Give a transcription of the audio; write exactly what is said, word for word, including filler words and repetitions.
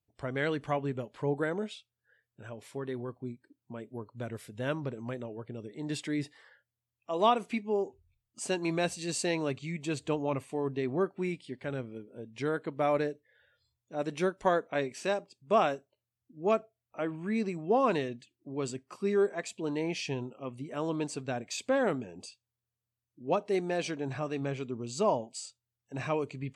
primarily probably about programmers and how a four-day work week might work better for them, but it might not work in other industries. A lot of people sent me messages saying, like, you just don't want a four-day work week. You're kind of a, a jerk about it. Uh, the jerk part I accept, but what I really wanted was a clear explanation of the elements of that experiment, what they measured and how they measured the results, and how it could be